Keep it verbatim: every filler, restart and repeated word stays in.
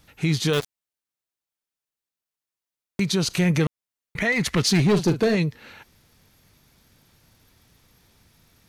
He's just he just can't get on the page. But see, here's the thing.